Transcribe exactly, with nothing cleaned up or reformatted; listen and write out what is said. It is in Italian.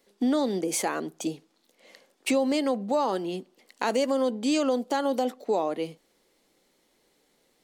non dei santi. Più o meno buoni, avevano Dio lontano dal cuore.